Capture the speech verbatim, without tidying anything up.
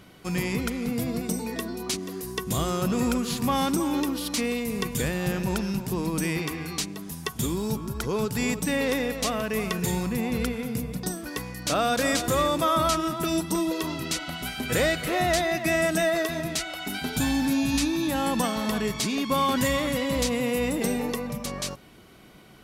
মানুষ মানুষকে কেমন করে দুঃখ দিতে পারে মনে, তারে প্রমাণটুকু রেখে গেলে তুমি আমার জীবনে।